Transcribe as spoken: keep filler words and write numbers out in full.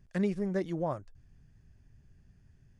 anything that you want.